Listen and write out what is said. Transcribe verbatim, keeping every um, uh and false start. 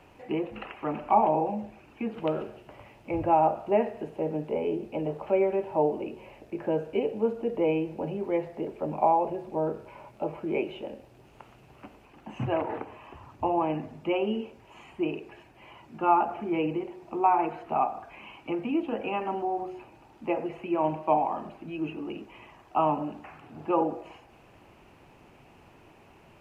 from all his work. And God blessed the seventh day and declared it holy, because it was the day when he rested from all his work of creation. So, on day six, God created livestock. And these are animals that we see on farms, usually. Um, goats,